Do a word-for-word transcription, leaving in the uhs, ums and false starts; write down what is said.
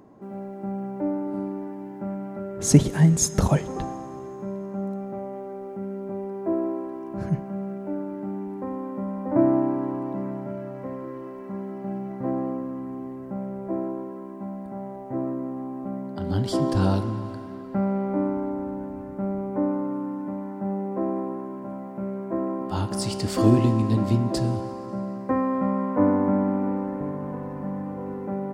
sich eins trollt. An manchen Tagen wagt sich der Frühling in den Winter.